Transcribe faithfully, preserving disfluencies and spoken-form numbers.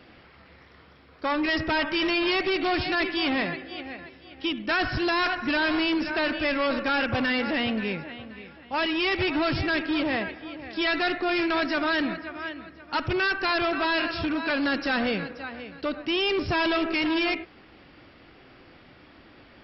Congress party ने ये भी घोषणा की है कि दस लाख ग्रामीण स्तर पर रोजगार बनाए जाएंगे और ये भी घोषणा की है कि अगर कोई नौजवान अपना कारोबार शुरू करना चाहे तो तीन सालों के लिए